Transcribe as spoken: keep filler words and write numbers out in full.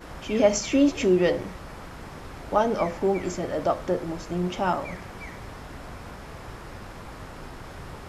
She has three children, one of whom is an adopted Muslim child.